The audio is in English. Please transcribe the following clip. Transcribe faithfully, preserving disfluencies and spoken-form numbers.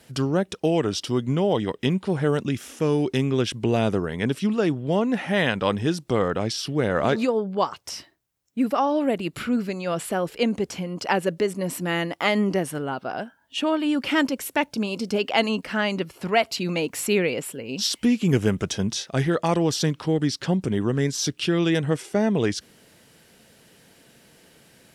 direct orders to ignore your incoherently faux English blathering, and if you lay one hand on his bird, I swear I— Your what? You've already proven yourself impotent as a businessman and as a lover. Surely you can't expect me to take any kind of threat you make seriously. Speaking of impotent, I hear Ottawa Saint Corby's company remains securely in her family's—